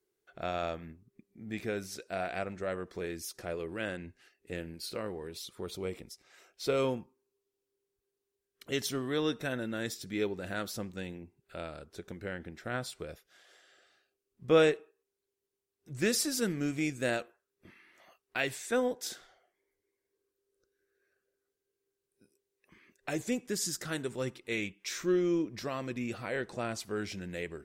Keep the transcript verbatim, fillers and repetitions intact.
Um, because uh, Adam Driver plays Kylo Ren in Star Wars Force Awakens. So it's really kind of nice to be able to have something uh, to compare and contrast with. But this is a movie that I felt... I think this is kind of like a true dramedy, higher class version of Neighbors.